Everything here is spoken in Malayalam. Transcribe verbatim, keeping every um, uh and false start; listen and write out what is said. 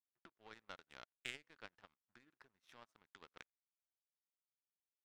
പോയെന്നറിഞ്ഞ് ഏകകണ്ഠം ദീർഘനിശ്വാസമിട്ടുവത്രേ.